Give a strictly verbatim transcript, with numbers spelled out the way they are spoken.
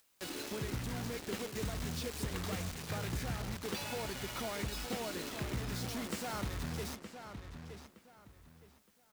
When they do make the whip, you like the chips ain't right. By the time you can afford it, the car ain't afforded. The street timing, it's timing, it's timing.